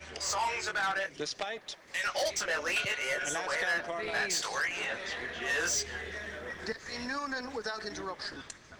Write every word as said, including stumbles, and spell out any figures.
songs about it. Despite. And ultimately, it ends the way that, that story ends, which is... Deputy Noonan, without interruption.